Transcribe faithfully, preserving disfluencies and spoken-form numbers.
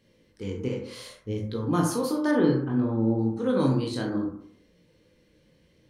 で、で、えっと、まあ、そうそうたる、あの、プロのミュージシャンの